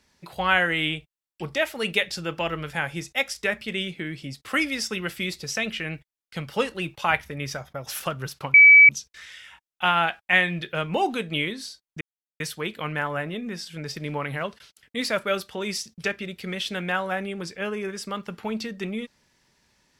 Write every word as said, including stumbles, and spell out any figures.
inquiry will definitely get to the bottom of how his ex-deputy, who he's previously refused to sanction, completely piked the New South Wales flood response. Uh, and uh, more good news this week on Mal Lanyon. This is from the Sydney Morning Herald. New South Wales Police Deputy Commissioner Mal Lanyon was earlier this month appointed the New